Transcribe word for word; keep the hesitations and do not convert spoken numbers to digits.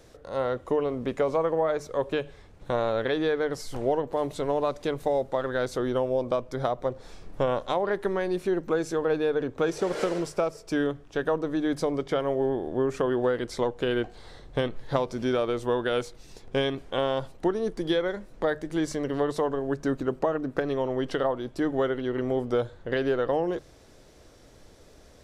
uh, coolant, because otherwise, okay, uh, radiators, water pumps and all that can fall apart, guys, so you don't want that to happen. Uh, I would recommend, if you replace your radiator, replace your thermostats too. Check out the video, it's on the channel, we'll, we'll show you where it's located and how to do that as well, guys. And uh, putting it together practically is in reverse order. We took it apart depending on which route you took, whether you remove the radiator only